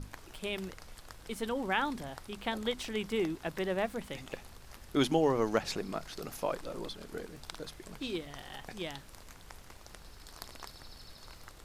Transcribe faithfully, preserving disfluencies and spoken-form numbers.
Kim is an all-rounder. He can literally do a bit of everything. Yeah. It was more of a wrestling match than a fight, though, wasn't it, really? Let's be honest. Yeah, yeah.